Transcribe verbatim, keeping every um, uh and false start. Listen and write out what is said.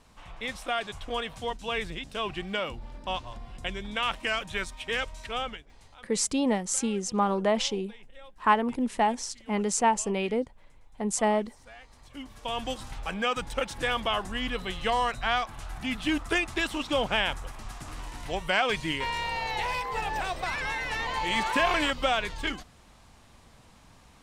inside the twenty-four plays, and he told you no, uh-uh. And the knockout just kept coming. Christina sees Monaldeschi, had him confessed and assassinated, and said, two fumbles, another touchdown by Reed of a yard out. Did you think this was going to happen? Fort Valley did. He's telling you about it, too.